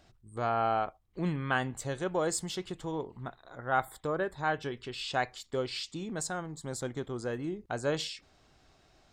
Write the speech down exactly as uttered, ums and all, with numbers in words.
و اون منطقه باعث میشه که تو رفتارت هر جایی که شک داشتی، مثلا مثالی که تو زدی ازش